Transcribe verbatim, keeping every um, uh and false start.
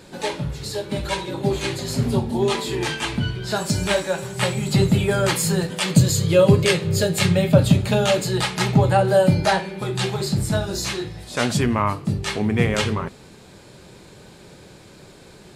去生面孔也或许只是走过去。上次那个才遇见第二次，就只是有点，甚至没法去克制。如果他冷淡，会不会是测试？相信吗？我明天也要去买。